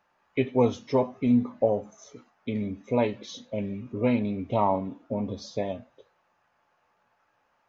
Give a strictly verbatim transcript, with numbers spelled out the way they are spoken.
It was dropping off in flakes and raining down on the set.